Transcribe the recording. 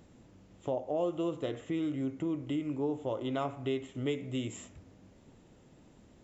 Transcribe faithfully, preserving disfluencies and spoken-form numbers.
For all those that feel you two didn't go for enough dates, make this.